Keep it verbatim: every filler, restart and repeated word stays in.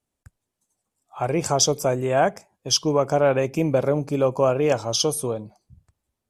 Harri-jasotzaileak esku bakarrarekin berrehun kiloko harria jaso zuen.